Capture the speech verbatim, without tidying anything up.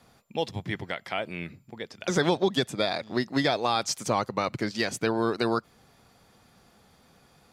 multiple people got cut, and we'll get to that. I say, we'll, we'll get to that. We we got lots to talk about because, yes, there were there were